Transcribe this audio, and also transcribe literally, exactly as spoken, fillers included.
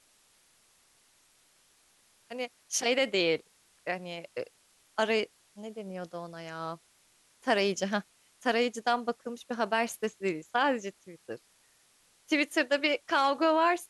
Hani şey de değil. Hani e, arı ne deniyordu ona ya? Tarayıcı. Ha. Tarayıcıdan bakılmış bir haber sitesi değil. Sadece Twitter. Twitter'da bir kavga varsa